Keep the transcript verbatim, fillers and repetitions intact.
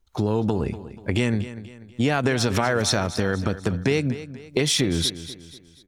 globally. Again, yeah, there's a virus out there, but the big issues